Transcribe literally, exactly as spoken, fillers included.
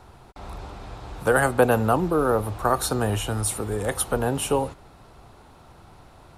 There have been a number of approximations for the exponential